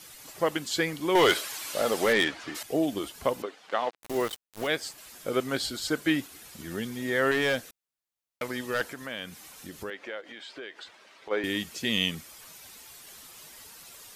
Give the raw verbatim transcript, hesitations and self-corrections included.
Club in Saint Louis. By the way, it's the oldest public golf course west of the Mississippi. You're in the area, I highly recommend you break out your sticks, play eighteen.